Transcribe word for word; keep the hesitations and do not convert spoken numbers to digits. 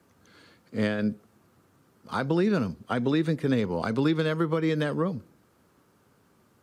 And I believe in him. I believe in Knebel. I believe in everybody in that room.